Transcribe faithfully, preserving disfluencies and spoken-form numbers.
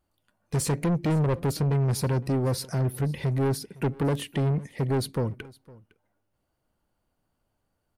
The second team representing Maserati was Alfred Heger's Triple H team Hegersport.